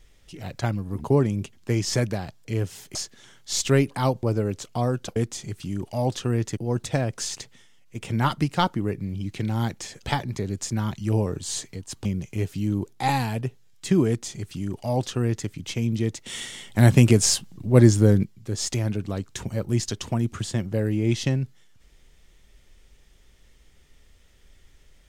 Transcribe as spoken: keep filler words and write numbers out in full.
at time of recording, they said that if it's straight out, whether it's art, it, if you alter it or text, it cannot be copywritten. You cannot patent it. It's not yours. It's if you add to it, if you alter it, if you change it, and I think it's what is the the standard, like tw- at least a twenty percent variation.